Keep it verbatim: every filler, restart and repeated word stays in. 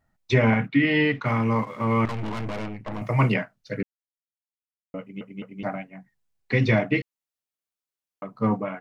Jadi kalau uh, rombongan bareng teman-teman ya, jadi uh, ini ini ini caranya. Oke, jadi ke Bali